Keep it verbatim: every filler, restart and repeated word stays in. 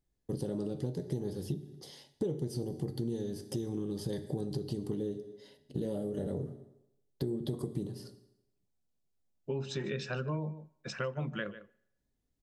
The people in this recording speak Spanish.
importará más la plata, que no es así. Pero pues son oportunidades que uno no sabe cuánto tiempo le, le va a durar a uno. ¿Tú, tú qué opinas? Uf, sí, es algo, es algo complejo.